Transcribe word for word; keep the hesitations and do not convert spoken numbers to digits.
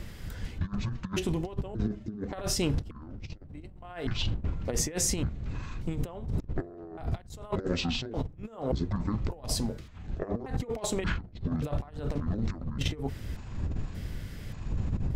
Do botão, cara, assim, abrir mais, vai ser assim. Então, adicionar não, próximo. Aqui eu posso mexer da página também. Escrevo